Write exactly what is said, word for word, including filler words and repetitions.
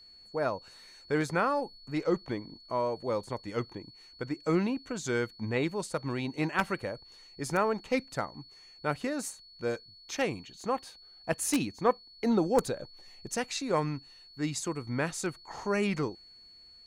Well, there is now the opening of, well, it's not the opening, but the only preserved naval submarine in Africa is now in Cape Town. Now, here's the change. It's not at sea. It's not in the water. It's actually on the sort of massive cradle.